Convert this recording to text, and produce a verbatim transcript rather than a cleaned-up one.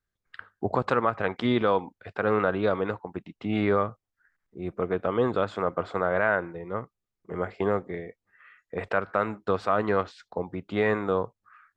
Busco estar más tranquilo, estar en una liga menos competitiva, y porque también ya es una persona grande, ¿no? Me imagino que estar tantos años compitiendo,